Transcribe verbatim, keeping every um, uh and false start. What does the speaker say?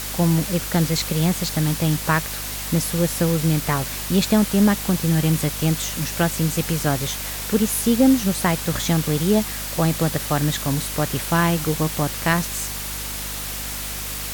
como educamos as crianças também tem impacto na sua saúde mental. E este é um tema a que continuaremos atentos nos próximos episódios. Por isso, siga-nos no site do Região de Leiria ou em plataformas como Spotify, Google Podcasts